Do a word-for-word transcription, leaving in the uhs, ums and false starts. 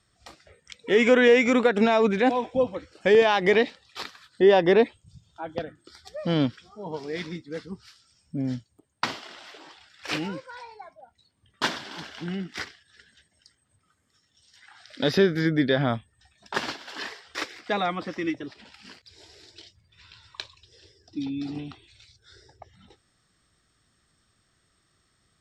यही करू यही करू काटुना आउ दिटा हे आगे रे ये आगे रे आगे रे हम ओहो एई नीच बैठू हम हम हम ऐसे दिटा हां चल हम से तीन चल तीन